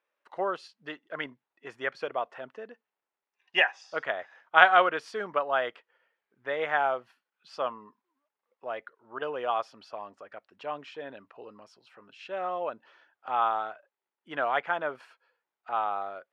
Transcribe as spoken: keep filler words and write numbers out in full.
of course, did, I mean, is the episode about Tempted? Yes. Okay. I, I would assume, but like, they have some like really awesome songs like Up the Junction and Pulling Muscles from the Shell. And, uh, you know, I kind of, uh,